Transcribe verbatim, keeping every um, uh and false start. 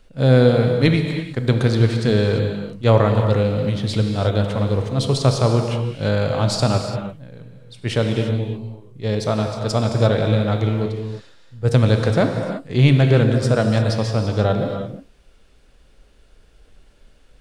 ሜቢ ቅድም ከዚህ በፊት ያወራን ነበር ሜንሽን ስለምናረጋቸው ነገሮችና ሶስት ሐሳቦች አንስተናል ስፔሻሊ ደግሞ የህፃናት ከህፃናት ጋር ያለን አገልግሎት በተመለከተ ይሄን ነገር እንድንሰራ የሚያነሳሳ ነገር አለ